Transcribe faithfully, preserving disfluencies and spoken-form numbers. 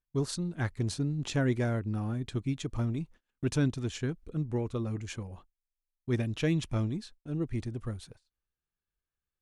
Wilson, Atkinson, Cherrygard and I took each a pony, returned to the ship and brought a load ashore. We then changed ponies and repeated the process.